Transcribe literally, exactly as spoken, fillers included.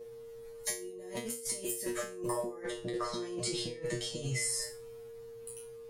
The United States Supreme Court declined to hear the case.